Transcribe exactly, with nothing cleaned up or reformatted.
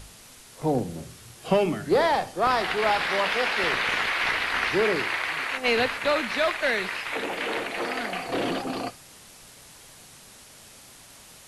Homer. Homer. Yes, right. You have four fifty. Judy. Hey, let's go Jokers.